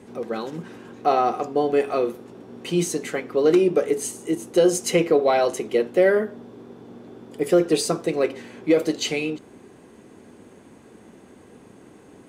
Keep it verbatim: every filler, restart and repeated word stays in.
a realm, uh, a moment of peace and tranquility, but it's it does take a while to get there. I feel like there's something like you have to change